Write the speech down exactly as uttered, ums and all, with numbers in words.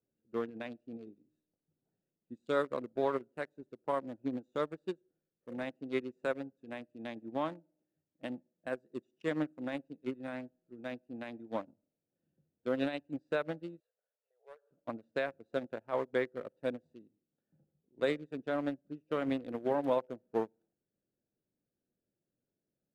during the nineteen eighties. He served on the board of the Texas Department of Human Services from nineteen eighty-seven to nineteen ninety-one, and as its chairman from nineteen eighty-nine through nineteen ninety-one. During the nineteen seventies, he worked on the staff of Senator Howard Baker of Tennessee. Ladies and gentlemen, please join me in a warm welcome for